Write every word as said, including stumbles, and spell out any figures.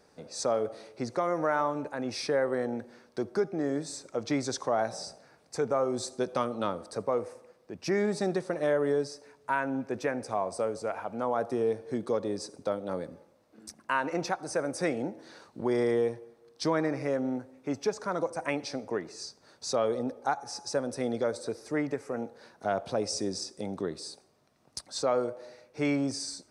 So he's going around and he's sharing the good news of Jesus Christ to those that don't know, to both the Jews in different areas and the Gentiles, those that have no idea who God is, don't know him. And in chapter seventeen, we're joining him. He's just kind of got to ancient Greece. So in Acts seventeen, he goes to three different uh, places in Greece. So he's